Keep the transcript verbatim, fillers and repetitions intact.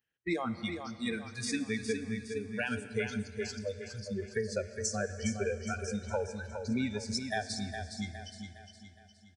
Beyond heat, you know, to see the, the, the ramifications of this, like putting your face up inside of Jupiter, trying to see the whole thing. To me, this is absolutely huge.